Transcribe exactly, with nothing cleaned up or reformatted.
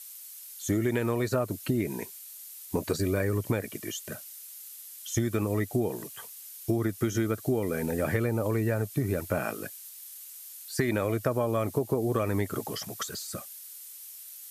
Syyllinen oli saatu kiinni, mutta sillä ei ollut merkitystä. Syytön oli kuollut. Uhrit pysyivät kuolleina ja Helena oli jäänyt tyhjän päälle. Siinä oli tavallaan koko urani mikrokosmuksessa.